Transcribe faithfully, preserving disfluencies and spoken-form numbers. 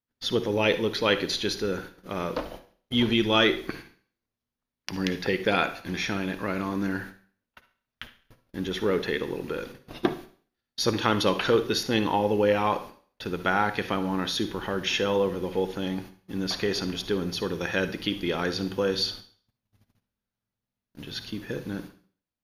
This is what the light looks like. It's just a, a U V light. We're going to take that and shine it right on there and just rotate a little bit. Sometimes I'll coat this thing all the way out to the back if I want a super hard shell over the whole thing. In this case, I'm just doing sort of the head to keep the eyes in place. And just keep hitting it.